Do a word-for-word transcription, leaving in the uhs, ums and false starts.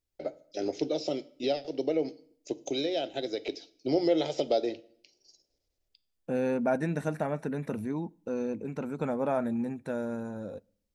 بقى يعني المفروض اصلا ياخدوا بالهم في الكليه عن حاجه زي كده. المهم ايه اللي حصل بعدين؟ آه بعدين دخلت عملت الانترفيو. آه الانترفيو كان عبارة عن ان انت